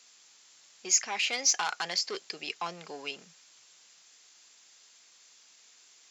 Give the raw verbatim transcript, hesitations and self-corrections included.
Discussions are understood to be ongoing.